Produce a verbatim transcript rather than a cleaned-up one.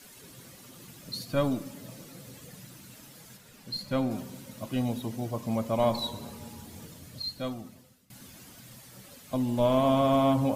استووا استووا أقيموا صفوفكم وتراصوا استووا. الله